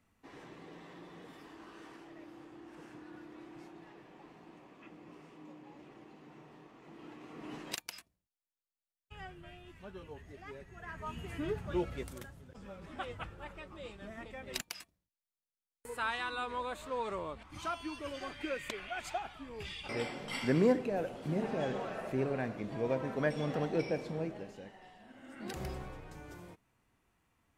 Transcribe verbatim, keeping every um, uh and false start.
Nagyon lóképűek. Lóképű. Neked még nem képű. Szálljál le a magas lóról! Csapjunk a lovak közé! Ne csapjunk! De miért kell, miért kell fél óránként hívogatni, akkor megmondtam, hogy öt perc múlva itt leszek?